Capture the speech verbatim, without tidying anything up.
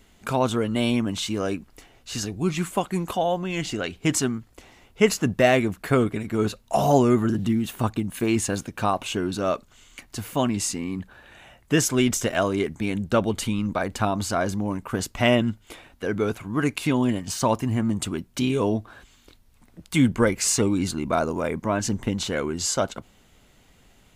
calls her a name, and she like, she's like, "What'd you fucking call me?" And she like hits him, hits the bag of coke, and it goes all over the dude's fucking face as the cop shows up. It's a funny scene. This leads to Elliot being double-teamed by Tom Sizemore and Chris Penn. They're both ridiculing and insulting him into a deal. Dude breaks so easily, by the way. Bronson Pinchot is such a